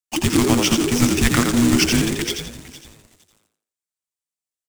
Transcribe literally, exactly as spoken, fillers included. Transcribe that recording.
Die Fortschritt dieser vier Gattungen bestätigt.